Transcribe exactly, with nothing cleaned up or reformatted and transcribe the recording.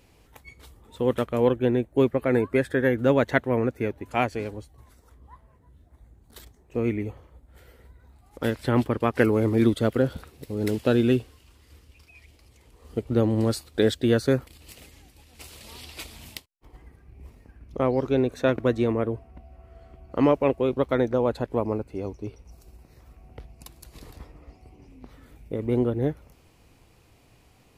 સો ટકા ઓર્ગેનિક, કોઈ પ્રકારની પેસ્ટિસાઇડ દવા છાંટવામાં નથી આવતી, ખાસ એ વસ્તુ જોઈ લ્યો. એક જામફળ પાકેલું એમ મળ્યું છે આપણે, તો એને ઉતારી લઈ. એકદમ મસ્ત ટેસ્ટી હશે. આ ઓર્ગેનિક શાકભાજી અમારું, આમાં પણ કોઈ પ્રકારની દવા છાંટવામાં નથી આવતી. એ બેંગન હે,